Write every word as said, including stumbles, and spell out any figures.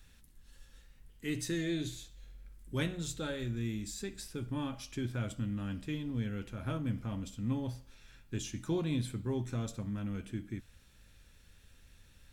It is Wednesday the sixth of March two thousand nineteen. We are at our home in Palmerston North. This recording is for broadcast on Manawatu P.